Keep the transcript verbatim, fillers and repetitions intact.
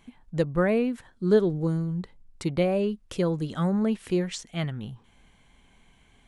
The brave little wound today kill the only fierce enemy.